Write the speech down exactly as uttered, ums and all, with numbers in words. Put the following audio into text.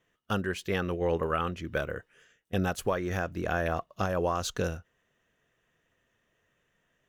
understand the world around you better. And that's why you have the ayahuasca